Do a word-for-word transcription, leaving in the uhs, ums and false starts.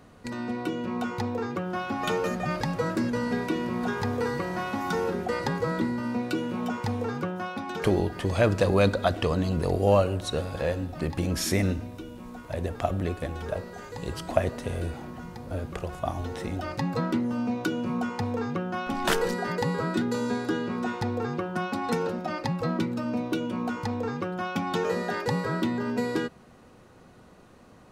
To, to have the work adorning the walls uh, and being seen by the public, and that it's quite a, a profound thing.